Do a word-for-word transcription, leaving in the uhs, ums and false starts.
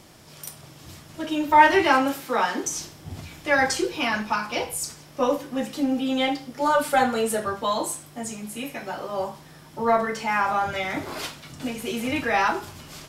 Looking farther down the front, there are two hand pockets, both with convenient glove-friendly zipper pulls. As you can see, it's got that little rubber tab on there. Makes it easy to grab.